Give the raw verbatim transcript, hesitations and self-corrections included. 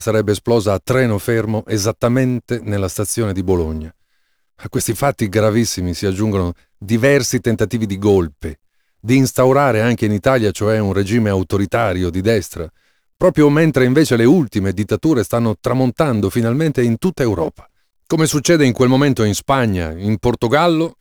sarebbe esplosa a treno fermo esattamente nella stazione di Bologna. A questi fatti gravissimi si aggiungono diversi tentativi di golpe, di instaurare anche in Italia, cioè un regime autoritario di destra, proprio mentre invece le ultime dittature stanno tramontando finalmente in tutta Europa. Come succede in quel momento in Spagna, in Portogallo